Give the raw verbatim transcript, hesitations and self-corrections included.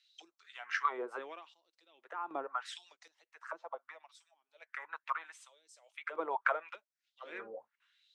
يعني مش زي ورق حائط كده او بتاع مرسومه كده، حته خشبه كبيره مرسومه وعامله لك كأن الطريق لسه واسع وفي جبل والكلام ده، فاهم؟